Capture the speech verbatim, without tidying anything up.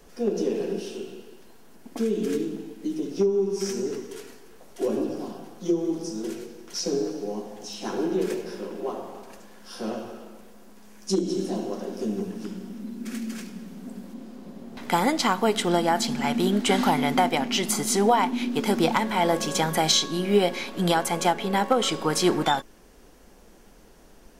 各界人士对于一个优质文化、优质生活强烈的渴望和尽己在我的一个努力。感恩茶会除了邀请来宾、捐款人代表致辞之外，也特别安排了即将在十一月应邀参加 Pina Bausch 国际舞蹈